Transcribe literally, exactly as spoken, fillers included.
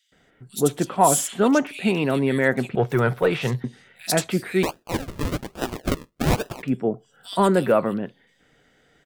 was to cause so much pain on the American people through inflation as to create people on the government